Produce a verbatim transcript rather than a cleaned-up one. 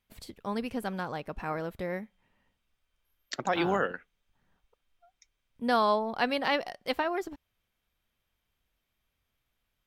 only because I'm not like a power lifter. I thought you um, were. No, I mean, I if I were